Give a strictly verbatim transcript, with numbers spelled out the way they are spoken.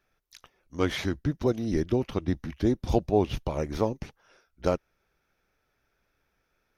Monsieur Pupponi et d'autres députés proposent par exemple d'adopter